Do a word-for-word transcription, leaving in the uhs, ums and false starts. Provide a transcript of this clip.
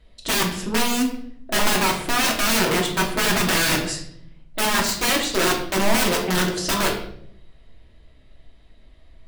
Stood three another four hours before the bags, and was scarcely a moment out of sight.